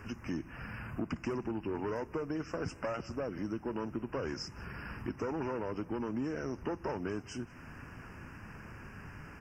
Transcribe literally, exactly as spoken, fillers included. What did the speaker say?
de que o pequeno produtor rural também faz parte da vida econômica do país. Então, no Jornal de Economia é totalmente